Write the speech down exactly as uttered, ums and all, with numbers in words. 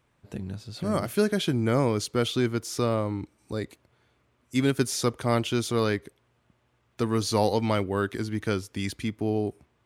thing necessarily. No, I feel like I should know, especially if it's um like, even if it's subconscious or like the result of my work is because these people